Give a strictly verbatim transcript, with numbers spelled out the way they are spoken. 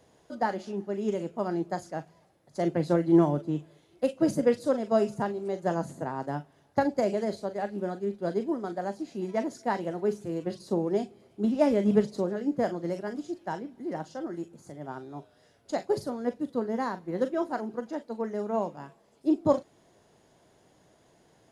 dare cinque lire che poi vanno in tasca sempre i soldi noti, e queste persone poi stanno in mezzo alla strada, tant'è che adesso arrivano addirittura dei pullman dalla Sicilia che scaricano queste persone, migliaia di persone all'interno delle grandi città, li, li lasciano lì e se ne vanno. Cioè questo non è più tollerabile, dobbiamo fare un progetto con l'Europa importante.